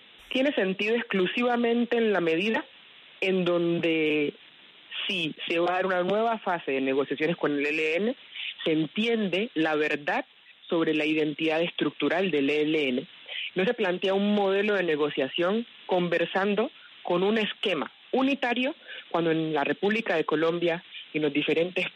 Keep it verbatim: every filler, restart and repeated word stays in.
tiene sentido exclusivamente en la medida en donde si se va a dar una nueva fase de negociaciones con el E L N, se entiende la verdad sobre la identidad estructural del E L N. No se plantea un modelo de negociación conversando con un esquema unitario, cuando en la República de Colombia y en los diferentes